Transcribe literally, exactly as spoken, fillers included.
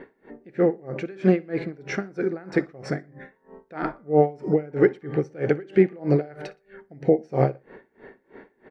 If you're well, traditionally making the transatlantic crossing, that was where the rich people stayed. The rich people on the left, on port side,